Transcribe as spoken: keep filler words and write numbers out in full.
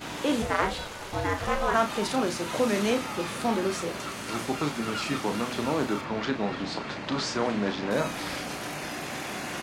et l'image, on a vraiment l'impression de se promener au fond de l'océan. Je vous propose de me suivre maintenant et de plonger dans une sorte d'océan imaginaire.